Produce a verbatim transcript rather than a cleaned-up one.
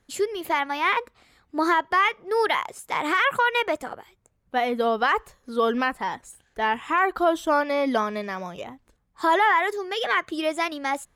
ایشون میفرمایند محبت نور است در هر خانه بتابد و عداوت ظلمت است در هر کاشانه لانه نماید. حالا براتون بگم از پیرزنی است